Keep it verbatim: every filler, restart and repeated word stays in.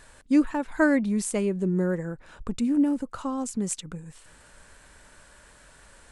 You have heard, you say, of the murder, but do you know the cause, Mister Booth?